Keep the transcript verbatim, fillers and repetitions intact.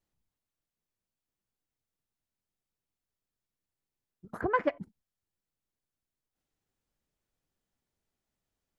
Ma com'è che...